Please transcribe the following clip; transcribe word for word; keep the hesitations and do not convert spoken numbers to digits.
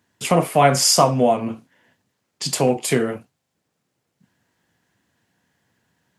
trying to find someone to talk to.